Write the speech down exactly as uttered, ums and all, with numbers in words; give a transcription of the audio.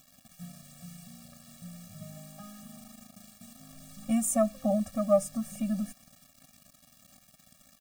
Esse é o ponto que eu gosto do fio do